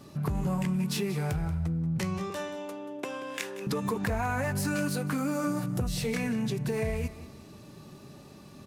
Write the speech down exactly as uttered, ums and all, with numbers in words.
この道がどこかへ続くと信じていた